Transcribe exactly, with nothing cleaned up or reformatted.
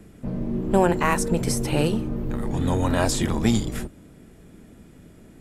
No one asked me to stay. Well, no one asked you to leave.